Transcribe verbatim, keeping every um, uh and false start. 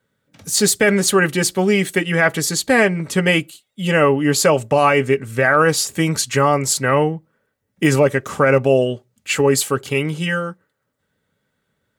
suspend the sort of disbelief that you have to suspend to make, you know, yourself buy that Varys thinks Jon Snow is like a credible choice for king here.